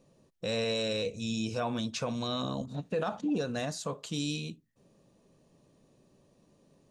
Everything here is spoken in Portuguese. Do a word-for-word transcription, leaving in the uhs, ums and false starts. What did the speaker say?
É, e realmente é uma, uma terapia, né? Só que